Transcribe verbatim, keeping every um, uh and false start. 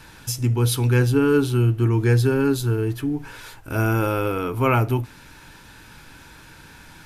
C'est des boissons gazeuses, de l'eau gazeuse et tout. Euh, voilà, donc